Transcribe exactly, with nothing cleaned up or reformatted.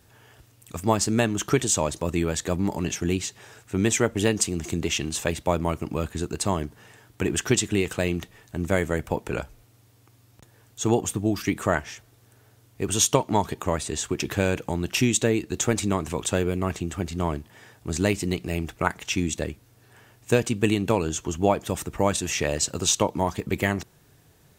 Of Mice and Men was criticised by the U S government on its release for misrepresenting the conditions faced by migrant workers at the time, but it was critically acclaimed and very, very popular. So what was the Wall Street crash? It was a stock market crisis which occurred on the Tuesday, the twenty-ninth of October nineteen twenty-nine, and was later nicknamed Black Tuesday. thirty billion dollars was wiped off the price of shares as the stock market began